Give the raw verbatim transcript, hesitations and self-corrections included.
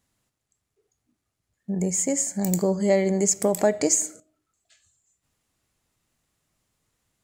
This is, I go here in this properties.